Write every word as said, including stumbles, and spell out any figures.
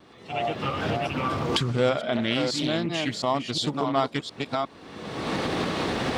To her amazement, she found the supermarket pickup